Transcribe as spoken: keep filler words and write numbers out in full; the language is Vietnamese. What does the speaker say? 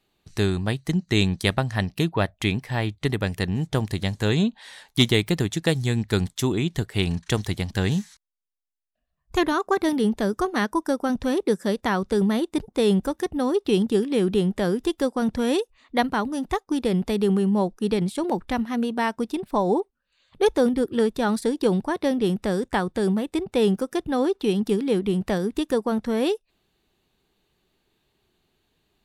từ máy tính tiền và ban hành kế hoạch triển khai trên địa bàn tỉnh trong thời gian tới. Vì vậy, các tổ chức cá nhân cần chú ý thực hiện trong thời gian tới. Theo đó, hóa đơn điện tử có mã của cơ quan thuế được khởi tạo từ máy tính tiền có kết nối chuyển dữ liệu điện tử với cơ quan thuế, đảm bảo nguyên tắc quy định tại Điều mười một Nghị định số một trăm hai mươi ba của Chính phủ. Đối tượng được lựa chọn sử dụng hóa đơn điện tử tạo từ máy tính tiền có kết nối chuyển dữ liệu điện tử với cơ quan thuế,